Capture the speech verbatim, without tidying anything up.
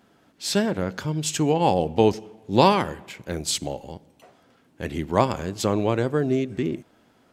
Santa comes to all, both large and small, and he rides on whatever need be.